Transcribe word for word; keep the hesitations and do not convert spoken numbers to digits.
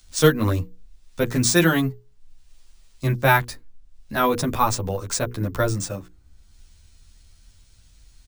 Certainly, but considering, in fact, now it's impossible except in the presence of.